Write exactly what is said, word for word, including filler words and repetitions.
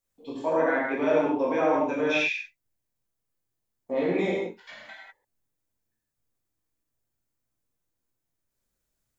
تتفرج على الجبال والطبيعه وانت ماشي. فاهمني؟